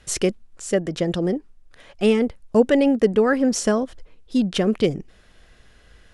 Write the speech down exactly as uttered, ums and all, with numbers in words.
"Skit," said the gentleman, and, opening the door himself, he jumped in.